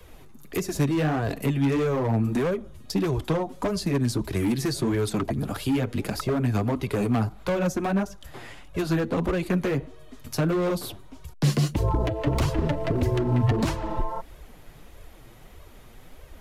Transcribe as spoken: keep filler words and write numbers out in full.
ese sería el video de hoy. Si les gustó, consideren suscribirse. Subo sobre tecnología, aplicaciones, domótica y demás todas las semanas. Y eso sería todo por hoy, gente. Saludos.